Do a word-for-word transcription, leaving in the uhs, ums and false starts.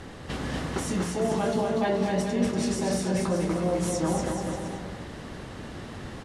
S'il faut, on va manifester, il faut s'assurer qu'on est en condition.